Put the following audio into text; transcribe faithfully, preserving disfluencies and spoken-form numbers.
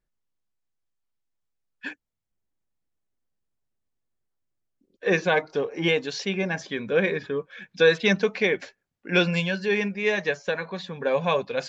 Exacto, y ellos siguen haciendo eso. Entonces siento que los niños de hoy en día ya están acostumbrados a otras